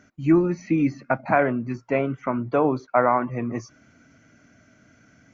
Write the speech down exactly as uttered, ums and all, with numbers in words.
Ulysses' apparent disdain from those around him is